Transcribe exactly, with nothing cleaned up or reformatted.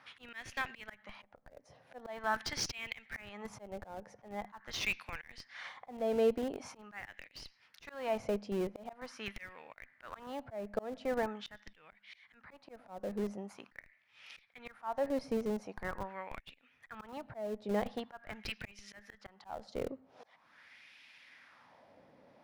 You must not be like the hypocrites, for they love to stand and pray in the synagogues and at the street corners, and they may be seen by others. Truly I say to you, they have received their reward. But when you pray, go into your room and shut the door, and pray to your Father who is in secret. And your Father who sees in secret will reward you. And when you pray, do not heap up empty phrases as the Gentiles do,